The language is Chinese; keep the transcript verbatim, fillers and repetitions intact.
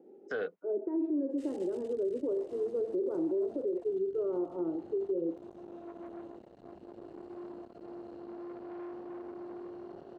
是。呃，但是呢，就像你刚才说的，如果是一个水管工或者是一个呃，就是。